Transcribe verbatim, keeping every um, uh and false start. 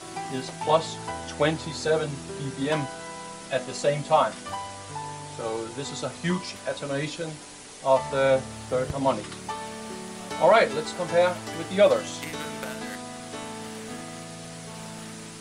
is plus twenty-seven p p m at the same time. So this is a huge attenuation of the third harmonic. Alright, let's compare with the others.